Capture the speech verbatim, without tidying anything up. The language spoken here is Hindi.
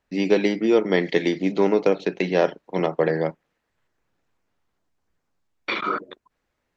फिजिकली भी और मेंटली भी दोनों तरफ से तैयार होना पड़ेगा।